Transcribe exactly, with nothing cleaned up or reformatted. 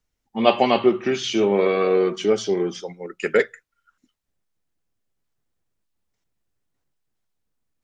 en apprendre un peu plus sur, euh, tu vois, sur, le- sur le Québec.